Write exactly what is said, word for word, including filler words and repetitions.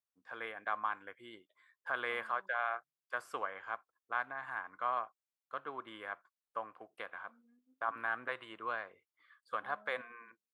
ทะเลอันดามันเลยพี่ทะเลอ๋เขาจะอจะสวยครับร้านอาหารก็ก็ดูดีครับตรงภูเก็ตอะครับอืมดำน้ำได้ดีด้วยส่วนอ๋อถ้าเป็น